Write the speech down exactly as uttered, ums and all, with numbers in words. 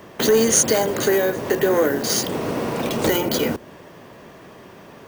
Please stand clear of the doors. Thank you.